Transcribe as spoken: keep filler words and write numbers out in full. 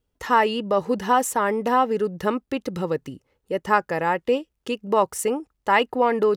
Thai बहुधा साण्डा विरुद्धं pit भवति, यथा कराटे, किकबॉक्सिंग, ताएक्वॉन्डो च।